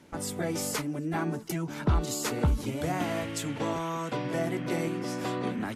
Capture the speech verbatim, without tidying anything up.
It's racing when I'm with you, I'm just saying back to all the better days when I